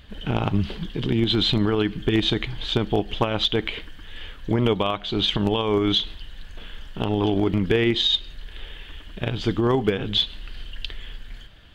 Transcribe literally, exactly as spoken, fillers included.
Um, it uses some really basic, simple plastic window boxes from Lowe's on a little wooden base as the grow beds.